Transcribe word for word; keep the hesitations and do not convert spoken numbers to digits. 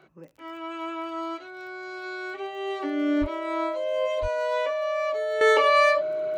Ve